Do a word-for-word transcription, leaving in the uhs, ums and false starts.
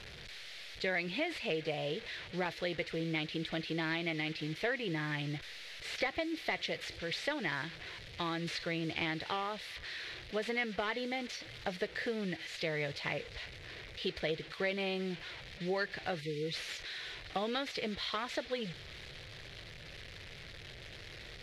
During his heyday, roughly between nineteen twenty-nine and nineteen thirty-nine, Stepin Fetchit's persona, on screen and off, was an embodiment of the coon stereotype. He played grinning, work-averse, almost impossibly